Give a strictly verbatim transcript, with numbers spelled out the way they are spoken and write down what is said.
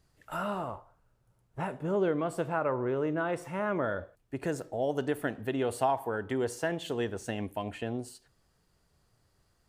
Oh, that builder must have had a really nice hammer. Because all the different video software do essentially the same functions.